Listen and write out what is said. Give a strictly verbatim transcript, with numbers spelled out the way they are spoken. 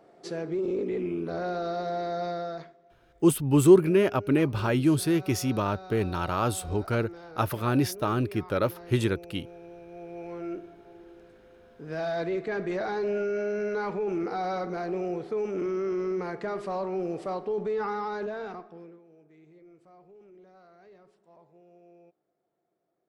उस बुजुर्ग ने अपने भाइयों से किसी बात पे नाराज़ होकर अफ़ग़ानिस्तान की तरफ हिजरत की। ذَلِكَ بِأَنَّهُمْ آمَنُوا ثُمَّ كَفَرُوا فَطُبِعَ عَلَى قُلُوبِهِمْ فَهُمْ لَا يَفْقَهُونَ